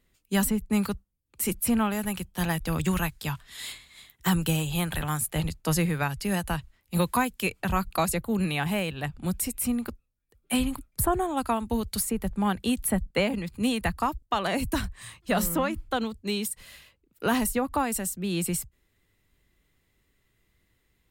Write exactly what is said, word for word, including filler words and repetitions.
Ja sitten niinku, sit siinä oli jotenkin tällä, että joo, Jurek ja M G Henry Lantz tehnyt tosi hyvää työtä. Niinku kaikki rakkaus ja kunnia heille, mutta sitten siinä niinku, ei niinku sanallakaan puhuttu siitä, että mä oon itse tehnyt niitä kappaleita ja mm. soittanut niissä lähes jokaisessa biisissä.